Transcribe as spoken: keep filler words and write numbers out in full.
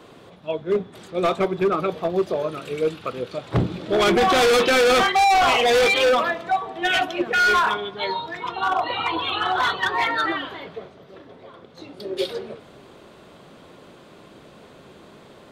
好，佢我拿他不前两他跑我走了呢，一个人跑得快。我晚上加油加油！加油加油！加油加油加油！